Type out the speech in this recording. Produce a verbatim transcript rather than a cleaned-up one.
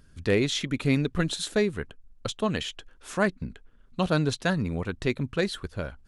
For days she became the prince's favourite, astonished, frightened, not understanding what had taken place with her.